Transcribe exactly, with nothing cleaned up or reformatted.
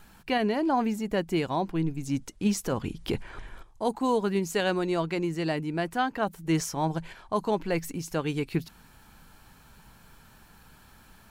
Canel en visite à Téhéran pour une visite historique. Au cours d'une cérémonie organisée lundi matin, quatre décembre, au complexe historique et culturel